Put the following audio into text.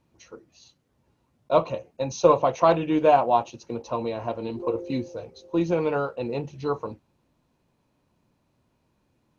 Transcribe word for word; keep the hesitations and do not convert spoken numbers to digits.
trees. Okay, and so if I try to do that, watch, it's going to tell me I have an input a few things. Please enter an integer from